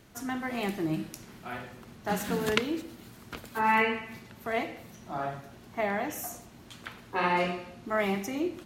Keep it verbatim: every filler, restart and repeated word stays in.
Councilmember Anthony. Aye. Pescaludi. Aye. Frick. Aye. Harris. Aye. Moranti.